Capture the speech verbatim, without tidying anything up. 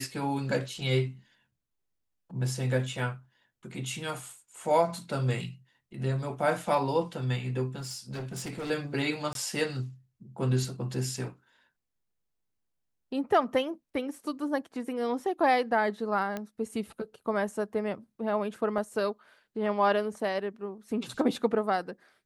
que eu engatinhei, comecei a engatinhar, porque tinha foto também. E daí o meu pai falou também, e daí eu pensei, daí eu pensei que eu lembrei uma cena quando isso aconteceu. Então, tem, tem estudos, né, que dizem, eu não sei qual é a idade lá específica que começa a ter me- realmente formação de memória no cérebro, cientificamente comprovada.